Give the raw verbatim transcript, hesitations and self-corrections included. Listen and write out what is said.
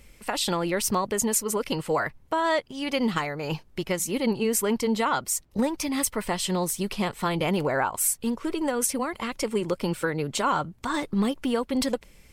Professional your small business was looking for. But you didn't hire me because you didn't use LinkedIn Jobs. LinkedIn has professionals you can't find anywhere else, including those who aren't actively looking for a new job, but might be open to the